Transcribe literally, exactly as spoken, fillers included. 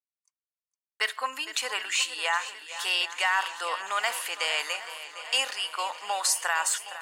Per convincere Lucia che Edgardo non è fedele, Enrico mostra